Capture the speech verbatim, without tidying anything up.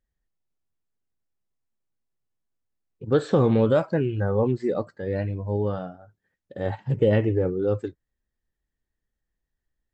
بص، هو الموضوع كان رمزي اكتر يعني، ما هو آه، حاجه يعني بيعملوها في